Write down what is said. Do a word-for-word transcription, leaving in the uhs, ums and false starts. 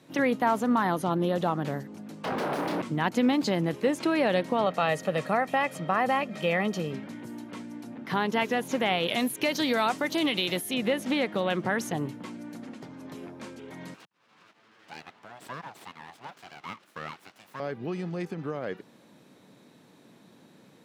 three thousand miles on the odometer. Not to mention that this Toyota qualifies for the Carfax buyback guarantee. Contact us today and schedule your opportunity to see this vehicle in person. William Latham Drive.